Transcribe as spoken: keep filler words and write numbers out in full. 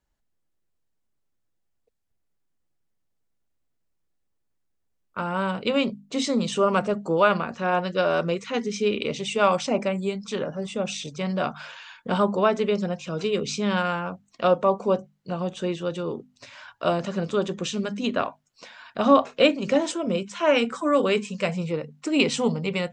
啊，因为就是你说了嘛，在国外嘛，它那个梅菜这些也是需要晒干腌制的，它是需要时间的。然后国外这边可能条件有限啊，呃，包括然后所以说就，呃，他可能做的就不是那么地道。然后，哎，你刚才说梅菜扣肉，我也挺感兴趣的，这个也是我们那边的